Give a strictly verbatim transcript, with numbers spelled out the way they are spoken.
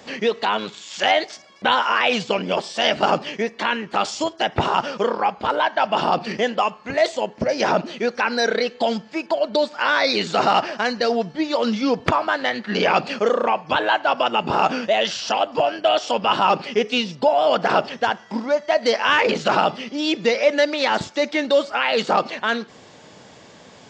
You can sense the eyes on yourself. You can in the place of prayer. You can reconfigure those eyes, and they will be on you permanently. It is God that created the eyes. If the enemy has taken those eyes and